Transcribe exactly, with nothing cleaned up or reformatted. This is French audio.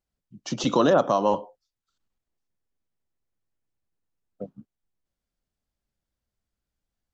Tu t'y connais apparemment.